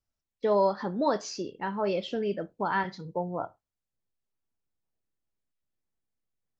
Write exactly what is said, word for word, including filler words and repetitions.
就很默契，然后也顺利的破案成功了。